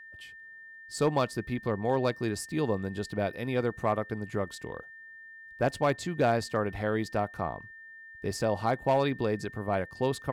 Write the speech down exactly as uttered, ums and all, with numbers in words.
much. So much that people are more likely to steal them than just about any other product in the drugstore. That's why two guys started Harry's dot com. They sell high-quality blades that provide a close